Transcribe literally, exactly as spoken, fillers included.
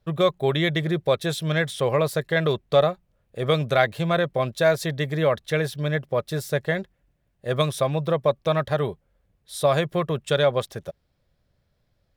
ଦୁର୍ଗ କୋଡ଼ିଏ ଡିଗ୍ରୀ ପଚିଶ ମିନିଟ୍ ଷୋହଳ ସେକେଣ୍ଡ ଉତ୍ତର ଏବଂ ଦ୍ରାଘିମାରେ ପଞ୍ଚାଶି ଡିଗ୍ରୀ ଅଠଚାଳିଶ ମିନିଟ୍ ପଚିଶ ସେକେଣ୍ଡ ଏବଂ ସମୁଦ୍ର ପତ୍ତନ ଠାରୁ ଶହେ ଫୁଟ ଉଚ୍ଚରେ ଅବସ୍ଥିତ ।